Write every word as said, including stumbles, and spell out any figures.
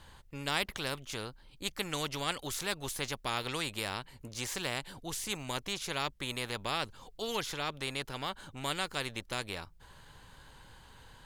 Nightclub च इक नौजोआन उसलै गुस्से च पागल होई गेआ जिसलै उस्सी मती शराब पीने दे बाद होर शराब देने थमां म'ना करी दित्ता गेआ।